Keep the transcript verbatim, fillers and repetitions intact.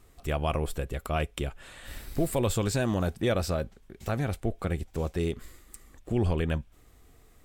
ja varusteet ja kaikki. Ja Buffalossa oli semmoinen, että vierasait, tai vieraspukkarikin tuotiin kulhollinen